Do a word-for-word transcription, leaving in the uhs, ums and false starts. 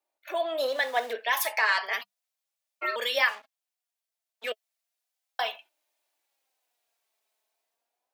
พรุ่งนี้มันวันหยุดราชการนะรู้หรือยังหยุดเลย